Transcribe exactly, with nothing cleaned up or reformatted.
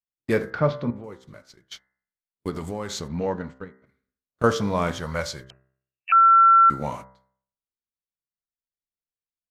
Get a custom voice message with the voice of Morgan Freeman. Personalize your message you want.